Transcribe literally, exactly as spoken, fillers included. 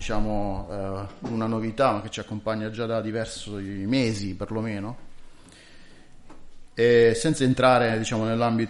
Diciamo eh, una novità, ma che ci accompagna già da diversi mesi perlomeno, e senza entrare diciamo nell'ambito